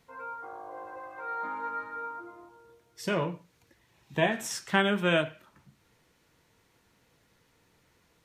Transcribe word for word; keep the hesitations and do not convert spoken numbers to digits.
So that's kind of a